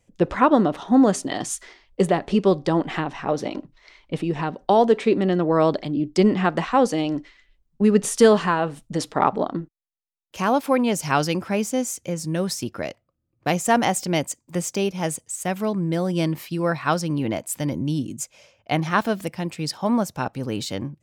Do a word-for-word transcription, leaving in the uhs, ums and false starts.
The problem of homelessness is that people don't have housing. If you have all the treatment in the world and you didn't have the housing, we would still have this problem. California's housing crisis is no secret. By some estimates, the state has several million fewer housing units than it needs, and half of the country's homeless population